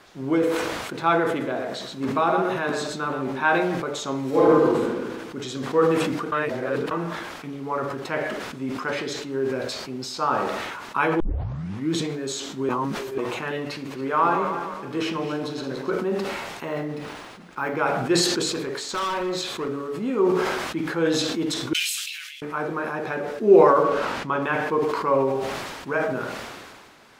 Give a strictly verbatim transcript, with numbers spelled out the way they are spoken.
with photography bags. The bottom has not only padding, but some waterproof, which is important if you put it down and you want to protect the precious gear that's inside. I will be using this with the Canon T three i, additional lenses and equipment, and I got this specific size for the review because it's good for either my iPad or my MacBook Pro Retina.